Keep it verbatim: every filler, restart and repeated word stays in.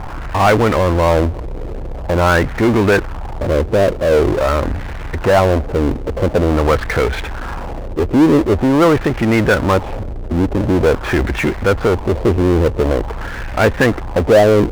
I went online and I Googled it, and I got a, um, a gallon from a company on the West Coast. If you if you really think you need that much, you can do that too. But you, that's a decision you have to make. I think a gallon